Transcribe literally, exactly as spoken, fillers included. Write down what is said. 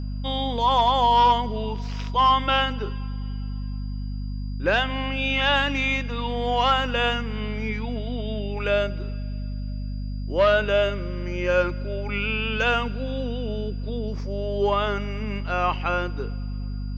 الله الصمد لم يلد ولم يولد ولم يكن له كفوا أحد